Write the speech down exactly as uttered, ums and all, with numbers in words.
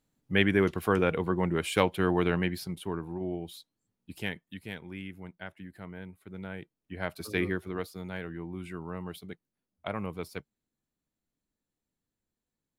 maybe they would prefer that over going to a shelter where there may be some sort of rules. You can't you can't leave when after you come in for the night. You have to stay mm-hmm. here for the rest of the night, or you'll lose your room or something. I don't know if that's type.